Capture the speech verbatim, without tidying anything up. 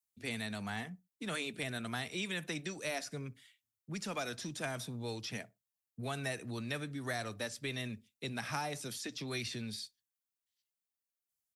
paying that no mind. You know he ain't paying that no mind. Even if they do ask him, we talk about a two-time Super Bowl champ, one that will never be rattled, that's been in, in the highest of situations